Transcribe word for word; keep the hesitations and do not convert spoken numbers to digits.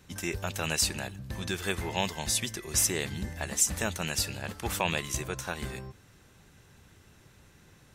Cité internationale. Vous devrez vous rendre ensuite au C M I à la Cité internationale pour formaliser votre arrivée.